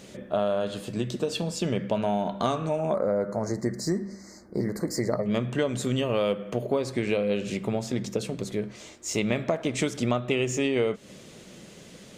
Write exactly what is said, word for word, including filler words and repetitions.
Euh, j'ai fait de l'équitation aussi, mais pendant un an euh, quand j'étais petit. Et le truc, c'est que j'arrive même plus à me souvenir euh, pourquoi est-ce que j'ai j'ai commencé l'équitation, parce que c'est même pas quelque chose qui m'intéressait. euh,